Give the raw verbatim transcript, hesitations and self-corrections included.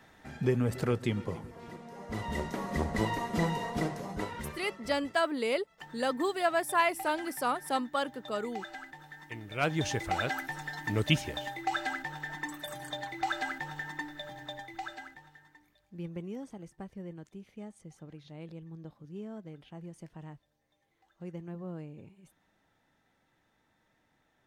de nuestro tiempo. विस्तृत जनतब लेल लघु व्यवसाय संघ सँ संपर्क करू. En Radio Sefarat, noticias. Bienvenidos al espacio de noticias sobre Israel y el mundo judío del Radio Sefarat. Hoy de nuevo eh,